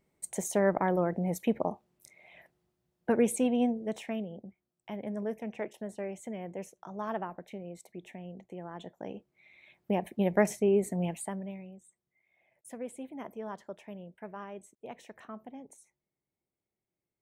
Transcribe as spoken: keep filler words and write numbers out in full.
to serve our Lord and his people. But receiving the training, and in the Lutheran Church Missouri Synod, there's a lot of opportunities to be trained theologically. We have universities and we have seminaries. So receiving that theological training provides the extra confidence